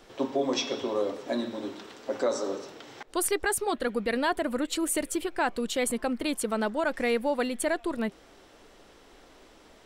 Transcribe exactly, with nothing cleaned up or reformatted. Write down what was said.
ту помощь, которую они будут оказывать. После просмотра губернатор вручил сертификаты участникам третьего набора краевого литературного